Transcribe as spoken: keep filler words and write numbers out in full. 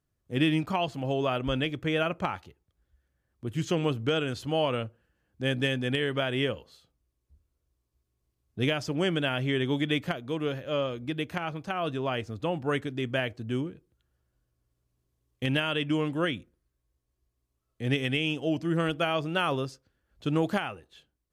It didn't even cost them a whole lot of money. They could pay it out of pocket. But you're so much better and smarter than than, than everybody else. They got some women out here that go get their go to uh, get their cosmetology license. Don't break their back to do it. And now they doing great. And they, and they ain't owe three hundred thousand dollars to no college.